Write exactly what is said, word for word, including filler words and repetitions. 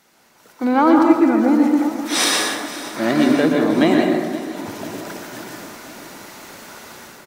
And it only took him a minute. And it took him a minute.